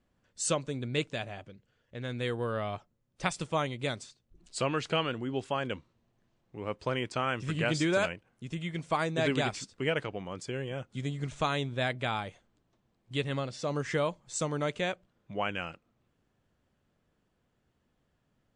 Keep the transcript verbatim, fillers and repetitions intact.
something to make that happen. And then they were uh, testifying against. Summer's coming. We will find him. We'll have plenty of time you for guests tonight. You think you can do that? You think you can find that guest? We, can, we got a couple months here, yeah. You think you can find that guy? Get him on a summer show, summer nightcap? Why not?